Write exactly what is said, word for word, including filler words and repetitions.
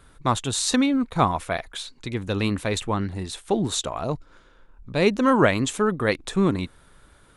Master Simeon Carfax, to give the lean-faced one his full style, bade them arrange for a great tourney.